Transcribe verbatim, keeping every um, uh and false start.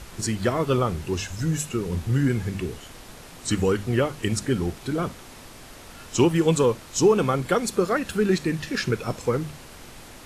sie jahrelang durch Wüste und Mühen hindurch. Sie wollten ja ins gelobte Land. So wie unser Sohnemann ganz bereitwillig den Tisch mit abräumt,